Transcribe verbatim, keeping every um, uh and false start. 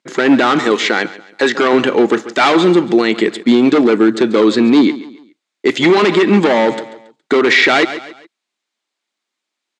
friend Don Hilsheim has grown to over thousands of blankets being delivered to those in need. If you want to get involved, go to Shy